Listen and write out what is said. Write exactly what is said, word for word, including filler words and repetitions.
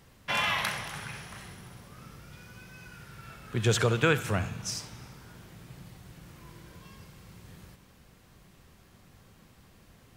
We just got to do it, friends.